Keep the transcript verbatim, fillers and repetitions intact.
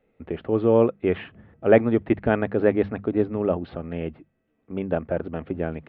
döntést hozol, és a legnagyobb titka ennek az egésznek, hogy ez nulla huszonnégy minden percben figyelni